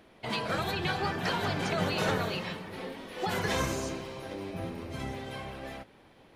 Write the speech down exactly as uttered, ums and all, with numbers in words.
Early? No, we're going till we early. What's the